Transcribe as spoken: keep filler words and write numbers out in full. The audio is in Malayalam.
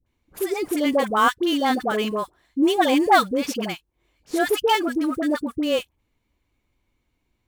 ഓക്സിജൻ സിലിണ്ടർ ബാക്കിയില്ല എന്ന് പറയുമ്പോൾ നിങ്ങൾ എന്താ ഉദ്ദേശിക്കണേ? ശ്വസിക്കാൻ ബുദ്ധിമുട്ടുന്ന കുട്ടിയെ